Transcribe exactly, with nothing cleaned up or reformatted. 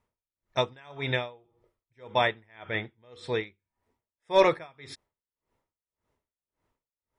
of now we know Joe Biden having mostly photocopies